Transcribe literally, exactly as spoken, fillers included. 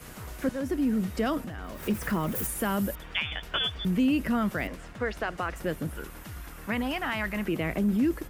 For those of you who don't know, it's called Sub, the conference for sub box businesses. Renee and I are going to be there, and you could